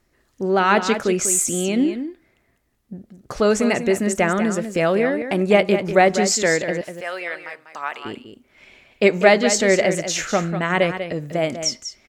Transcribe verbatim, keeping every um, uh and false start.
logically seen closing that business down as a failure, and yet it registered as a failure in my body. It registered as a traumatic event.